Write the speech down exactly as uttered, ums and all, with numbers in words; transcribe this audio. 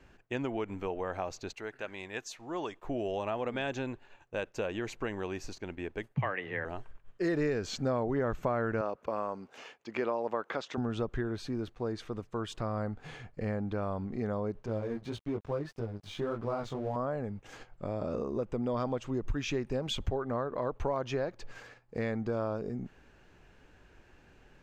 in the Woodinville Warehouse District. I mean, it's really cool, and I would imagine that uh, your spring release is going to be a big party here, huh? It is. No, we are fired up um, to get all of our customers up here to see this place for the first time, and um, you know, it uh, it'd just be a place to share a glass of wine and uh, let them know how much we appreciate them supporting our our project, and. Uh, and